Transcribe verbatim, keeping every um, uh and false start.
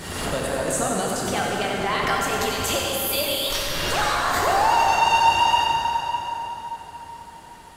But uh, it's not enough to... Can't we get it back? I'll take you to Titty City.